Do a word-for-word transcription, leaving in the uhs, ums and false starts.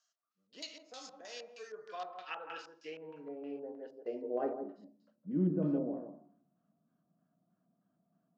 Getting some bang for your buck out of the same name and the same likeness. Use them more.